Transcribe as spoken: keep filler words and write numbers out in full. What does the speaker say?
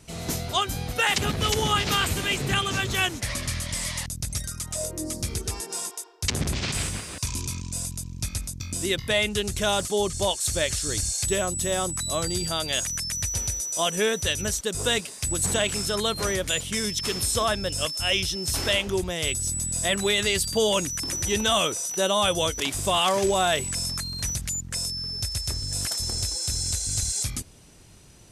On back of the Y Masterpiece Television! The abandoned cardboard box factory, downtown Onehunga. I'd heard that Mister Big was taking delivery of a huge consignment of Asian Spangle mags, and where there's porn, you know that I won't be far away.